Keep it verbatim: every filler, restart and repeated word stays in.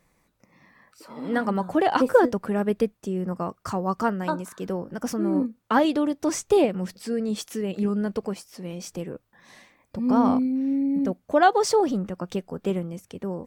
なんかまあこれアクアと比べてっていうのがかわかんないんですけど、なんかそのアイドルとしてもう普通に出演いろんなとこ出演してるとか、とコラボ商品とか結構出るんですけど、